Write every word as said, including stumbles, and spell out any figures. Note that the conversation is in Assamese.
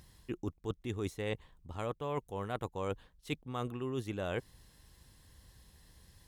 উৎপত্তি হৈছে ভাৰতৰ কৰ্ণাটকৰ চিক্কামাগলুৰু জিলাৰ